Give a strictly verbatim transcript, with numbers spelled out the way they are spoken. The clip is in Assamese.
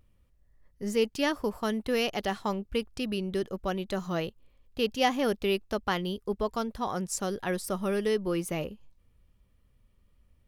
যেতিয়া শোষণটোৱে এটা সংপৃক্তি বিন্দুত উপনীত হয় তেতিয়াহে অতিৰিক্ত পানী উপকণ্ঠ অঞ্চল আৰু চহৰলৈ বৈ যায়।